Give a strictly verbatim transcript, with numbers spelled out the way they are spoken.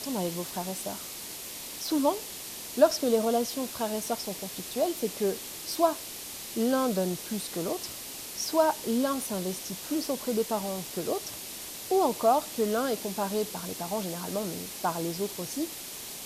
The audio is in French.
avec vos frères et sœurs. Souvent, lorsque les relations frères et sœurs sont conflictuelles, c'est que soit l'un donne plus que l'autre, soit l'un s'investit plus auprès des parents que l'autre, ou encore que l'un est comparé par les parents généralement, mais par les autres aussi,